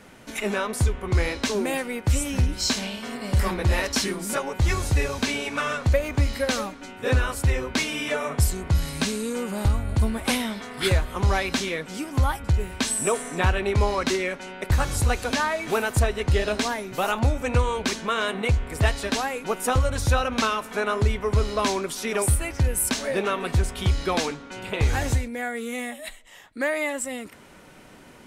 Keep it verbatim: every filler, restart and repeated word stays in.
And I'm Superman, ooh. Mary P. Coming at you. So if you still be my baby girl, then I'll still be your superhero. Woman M. Yeah, I'm right here. You like this? Nope, not anymore, dear. It cuts like a knife when I tell you get a life. But I'm moving on with my Nick. Is that your wife? Well, tell her to shut her mouth, then I'll leave her alone. If she don't, I'm sick of this script. Then I'ma just keep going. Damn. I see Marianne. Marianne saying